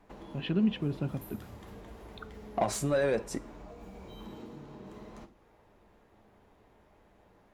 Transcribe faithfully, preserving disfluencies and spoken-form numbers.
Yaşadı mı hiç böyle sakatlık? Aslında evet.